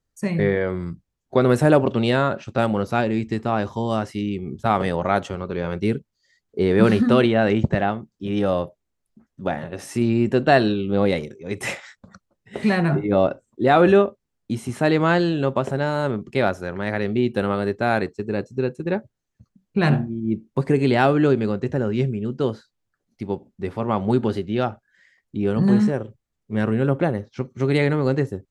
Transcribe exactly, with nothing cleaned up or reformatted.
Sí. Em, Cuando me sale la oportunidad, yo estaba en Buenos Aires, ¿viste? Estaba de joda, así, estaba medio borracho, no te lo voy a mentir. Eh, veo una historia de Instagram y digo, bueno, sí, total, me voy a ir, digo, ¿viste? Y Claro. digo, le hablo y si sale mal, no pasa nada, me- ¿qué va a hacer? Me va a dejar en visto, no me va a contestar, etcétera, etcétera, etcétera. Claro. Y pues cree que le hablo y me contesta a los diez minutos, tipo, de forma muy positiva. Y digo, no puede No. ser, me arruinó los planes. Yo, yo quería que no me conteste.